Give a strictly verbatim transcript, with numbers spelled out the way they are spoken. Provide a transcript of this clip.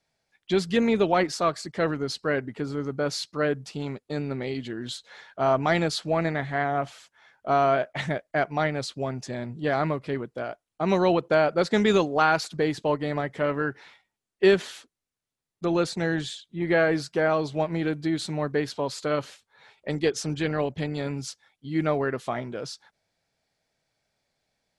Just give me the White Sox to cover the spread because they're the best spread team in the majors. Uh, minus one and a half uh, at minus one ten. Yeah, I'm okay with that. I'm going to roll with that. That's going to be the last baseball game I cover. If the listeners, you guys, gals, want me to do some more baseball stuff and get some general opinions, you know where to find us.